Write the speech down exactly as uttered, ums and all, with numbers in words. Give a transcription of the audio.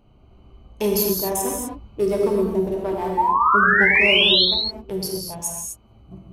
En su casa, ella comienza a preparar un poco de yuca en su casa.